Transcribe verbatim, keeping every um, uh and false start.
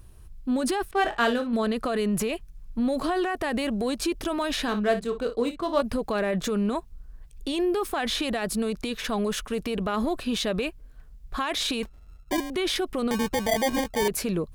মুজাফফর আলম মনে করেন যে মুঘলরা তাদের বৈচিত্র্যময় সাম্রাজ্যকে ঐক্যবদ্ধ করার জন্য ইন্দো ফার্সি রাজনৈতিক সংস্কৃতির বাহক হিসাবে ফার্সির উদ্দেশ্যপ্রণোদিত ব্যবহার করেছিল।